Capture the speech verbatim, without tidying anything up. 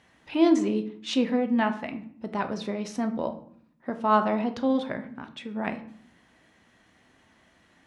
Pansy, she heard nothing, but that was very simple. Her father had told her not to write.